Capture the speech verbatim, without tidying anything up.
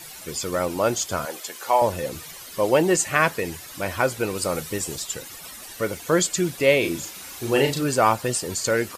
it was around lunchtime, to call him. But when this happened, my husband was on a business trip. For the first two days, he went into his office and started